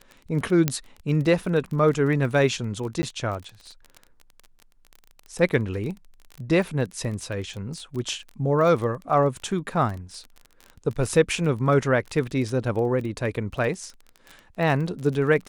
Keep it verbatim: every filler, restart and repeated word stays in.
includes indefinite motor innervations or discharges. Secondly, definite sensations, which, moreover, are of two kinds: the perception of motor activities that have already taken place, and the direct